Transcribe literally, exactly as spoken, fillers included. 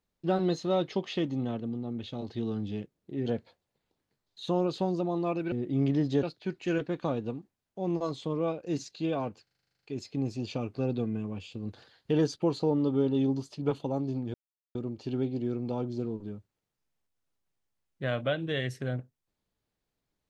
Ben mesela çok şey dinlerdim bundan beş altı yıl önce e, rap. Sonra son zamanlarda bir e, İngilizce, biraz Türkçe rap'e kaydım. Ondan sonra eski artık eski nesil şarkılara dönmeye başladım. Hele spor salonunda böyle Yıldız Tilbe falan dinliyorum. Tribe giriyorum daha güzel oluyor. Ya ben de eskiden